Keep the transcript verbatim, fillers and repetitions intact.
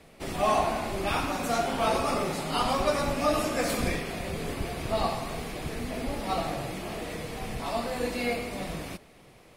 আমাদের যে